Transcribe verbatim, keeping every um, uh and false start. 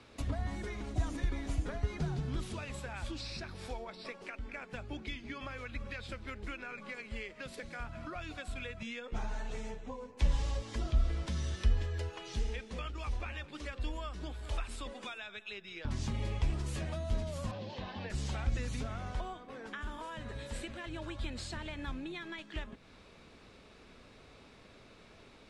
Chaque fois on achète quatre quatre pour Guillaume Mayo Ligue des Champions Donald Guerrier. Dans ce cas, l'arrivée sur les dix. Et on doit parler pour tes tours pour façon pour parler avec les dix. N'est-ce pas, baby? Oh, Harold, c'est pour aller un week-end chalet dans Miami Club.